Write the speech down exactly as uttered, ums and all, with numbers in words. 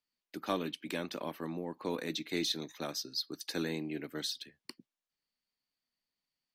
The college began to offer more co-educational classes with Tulane University.